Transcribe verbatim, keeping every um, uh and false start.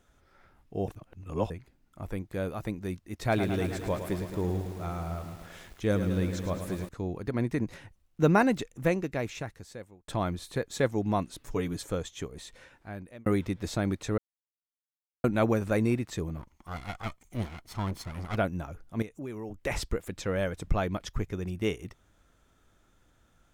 or a lot. I think uh, I think the Italian league's quite physical. Um, German league's quite physical. I mean, it didn't. The manager Wenger gave Xhaka several times, t- several months before he was first choice, and Emery did the same with Torres. I don't know whether they needed to or not. I, I, I, yeah, that's hindsight. I don't know. I mean, we were all desperate for Torreira to play much quicker than he did.